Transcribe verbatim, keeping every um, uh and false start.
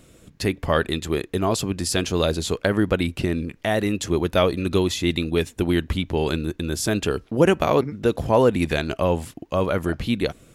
take part into it, and also decentralize it so everybody can add into it without negotiating with the weird people in the in the center. What about mm-hmm. the quality then of of Everpedia?